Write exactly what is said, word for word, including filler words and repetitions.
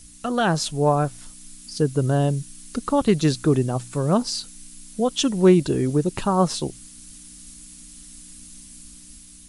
"Alas, wife," said the man, "the cottage is good enough for us. What should we do with a castle?"